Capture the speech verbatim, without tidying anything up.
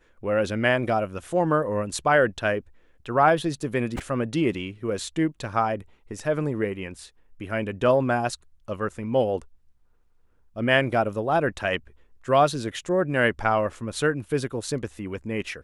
whereas a man-god of the former or inspired type derives his divinity from a deity who has stooped to hide his heavenly radiance behind a dull mask of earthly mold. A man-god of the latter type draws his extraordinary power from a certain physical sympathy with nature.